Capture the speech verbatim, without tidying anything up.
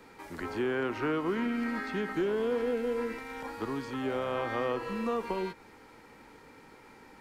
Где же вы теперь, друзья, однополчане?